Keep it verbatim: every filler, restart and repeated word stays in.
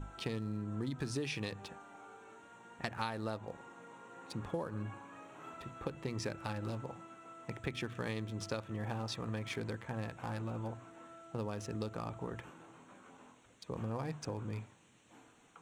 can reposition it at eye level. It's important to put things at eye level. Like picture frames and stuff in your house, you want to make sure they're kind of at eye level. Otherwise they look awkward. That's what my wife told me.